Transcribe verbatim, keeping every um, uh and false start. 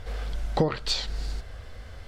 Kort.